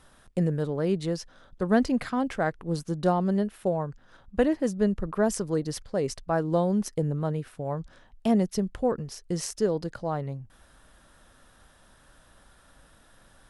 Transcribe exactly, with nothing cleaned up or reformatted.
In the Middle Ages, the renting contract was the dominant form, but it has been progressively displaced by loans in the money form, and its importance is still declining.